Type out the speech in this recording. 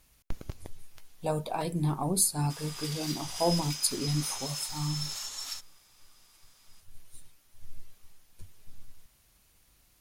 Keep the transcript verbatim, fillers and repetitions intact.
Laut eigener Aussage gehören auch Roma zu ihren Vorfahren.